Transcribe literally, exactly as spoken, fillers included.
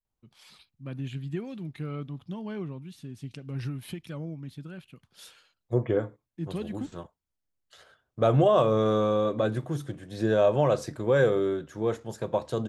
Bah, des jeux vidéo. Donc, euh, donc non, ouais, aujourd'hui, c'est, c'est cla- bah, je fais clairement mon métier de rêve, tu vois. Ok, Et non, toi, trop du cool coup? ça. Bah moi, euh, bah du coup, ce que tu disais avant là, c'est que ouais, euh, tu vois, je pense qu'à partir